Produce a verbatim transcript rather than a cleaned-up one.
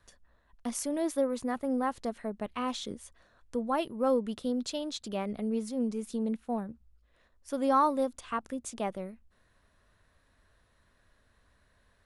As soon as there was nothing left of her but ashes, the white roe became changed again and resumed his human form. So they all lived happily together.